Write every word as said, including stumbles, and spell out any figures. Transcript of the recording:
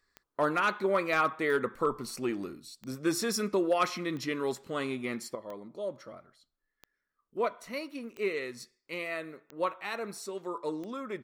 are not going out there to purposely lose. This isn't the Washington Generals playing against the Harlem Globetrotters. What tanking is, and what Adam Silver alluded